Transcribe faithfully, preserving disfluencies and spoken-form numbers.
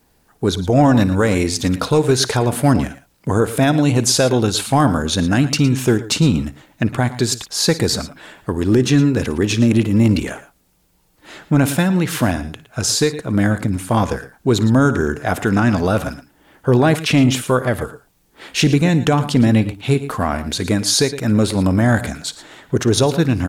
was born and raised in Clovis, California, where her family had settled as farmers in nineteen thirteen and practiced Sikhism, a religion that originated in India. When a family friend, a Sikh American father, was murdered after nine eleven, her life changed forever. She began documenting hate crimes against Sikh and Muslim Americans, which resulted in her